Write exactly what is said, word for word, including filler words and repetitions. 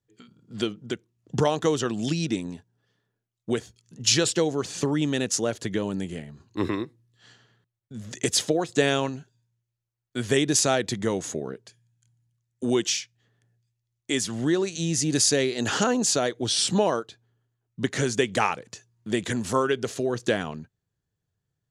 the the Broncos are leading with just over three minutes left to go in the game. Mm-hmm. It's fourth down. They decide to go for it, which is really easy to say in hindsight was smart because they got it. They converted the fourth down.